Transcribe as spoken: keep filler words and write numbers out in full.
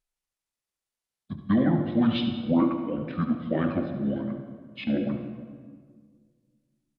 The builder placed the brick onto the plank of wood slowly.